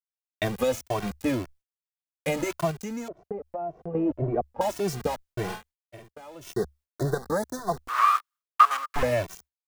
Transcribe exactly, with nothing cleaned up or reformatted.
and verse forty-two. And they continued steadfastly in the apostles' doctrine and fellowship, in the breaking of bread and in prayers.